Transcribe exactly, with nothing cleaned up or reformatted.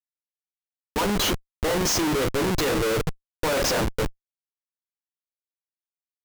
One can then see the Hindu, for example.